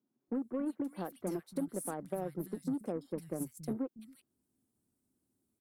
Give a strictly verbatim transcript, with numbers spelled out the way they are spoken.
We briefly touched on a simplified version of the ecosystem in which